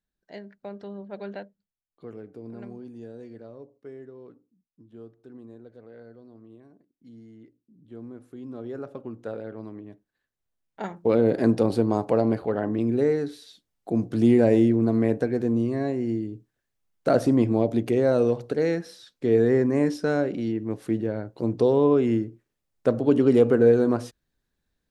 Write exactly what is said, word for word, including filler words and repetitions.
en- con tu facultad, Correcto, una una- movilidad de grado, pero yo terminé la carrera de agronomía y yo me fui, no había la facultad de agronomía. ah, Pues entonces más para mejorar mi inglés, cumplir ahí una meta que tenía y así mismo apliqué a dos tres, quedé en esa y me fui ya con todo y tampoco yo quería perder demasiado.